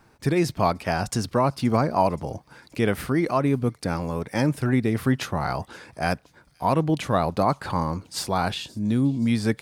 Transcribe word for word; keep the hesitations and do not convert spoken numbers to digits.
Today's podcast is brought to you by Audible. Get a free audiobook download and thirty-day free trial at audibletrial.com slash new music